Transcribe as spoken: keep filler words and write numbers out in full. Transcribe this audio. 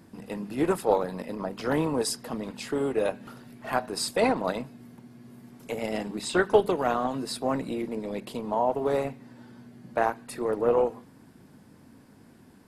and beautiful, and, and my dream was coming true to have this family. And we circled around this one evening, and we came all the way back to our little